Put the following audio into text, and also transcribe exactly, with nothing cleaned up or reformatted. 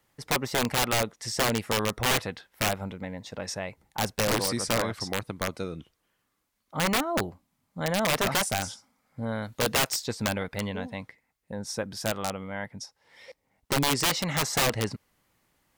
his publishing catalogue to Sony for a reported five hundred million, should I say, as Billboard reports. You see Sony for more than Bob Dylan. I know, I know, I don't get that. Uh, but that's just a matter of opinion, Ooh. I think. It's said, said a lot of Americans. The musician has sold his